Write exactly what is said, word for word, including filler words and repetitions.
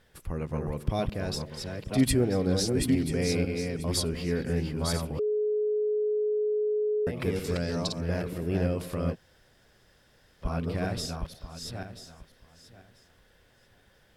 Part of our world podcast. Due to an illness that you may also hear in my voice, our good friend Matt Molino from podcast.